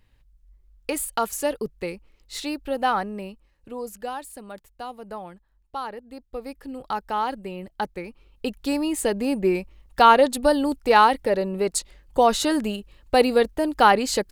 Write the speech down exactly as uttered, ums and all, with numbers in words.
ਇਸ ਅਵਸਰ ਉੱਤੇ ਸ਼੍ਰੀ ਪ੍ਰਧਾਨ ਨੇ ਰੋਜ਼ਗਾਰ ਸਮਰੱਥਾ ਵਧਾਉਣ, ਭਾਰਤ ਦੇ ਭਵਿੱਖ ਨੂੰ ਆਕਾਰ ਦੇਣ ਅਤੇ ਇੱਕੀਵੀਂ ਸਦੀ ਦੇ ਕਾਰਜਬਲ ਨੂੰ ਤਿਆਰ ਕਰਨ ਵਿੱਚ ਕੌਸ਼ਲ ਦੀ ਪਰਿਵਰਤਨਕਾਰੀ ਸ਼ਕਤੀ